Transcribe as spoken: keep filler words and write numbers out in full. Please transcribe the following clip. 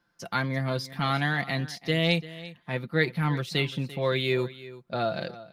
I'm your host, Connor, and today I have a great conversation for you. Uh,